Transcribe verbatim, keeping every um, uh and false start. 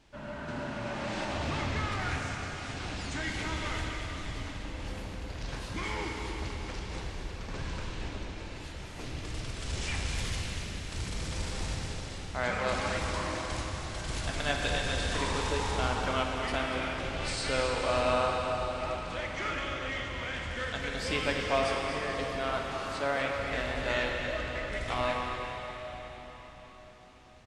Alright, well, I'm gonna have to end this pretty quickly. I'm coming up on time, so uh, I'm gonna see if I can pause it here. If not, sorry, and uh, I'll